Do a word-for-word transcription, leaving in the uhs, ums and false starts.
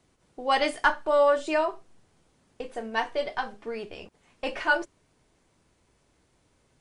What is apoggio? It's a method of breathing. It comes